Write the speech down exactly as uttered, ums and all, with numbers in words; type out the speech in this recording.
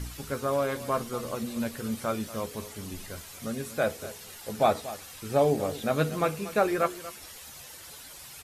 pokazała, jak bardzo oni nakręcali to pod publikę. No niestety. Popatrz, zauważ, nawet Magical i Raf...